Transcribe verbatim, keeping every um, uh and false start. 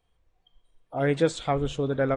I just have to show the dialog.